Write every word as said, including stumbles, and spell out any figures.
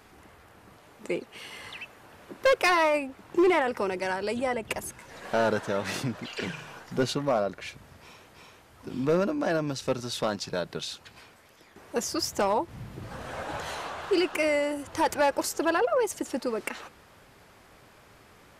በቃ ምን ያላልከው ነገር አለ እያለቀስክ ኧረ ተው በሱማ አላልኩሽ በምንም አይነት መስፈርት እሱ አንቺ ላይ አደርስ እሱስ ተው ይልቅ ታጥበህ ቁርስ ትበላለህ ወይስ ፍትፍቱ በቃ